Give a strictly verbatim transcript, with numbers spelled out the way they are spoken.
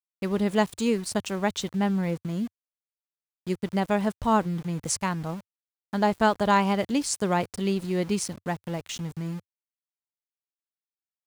It would have left you such a wretched memory of me. You could never have pardoned me the scandal, and I felt that I had at least the right to leave you a decent recollection of me.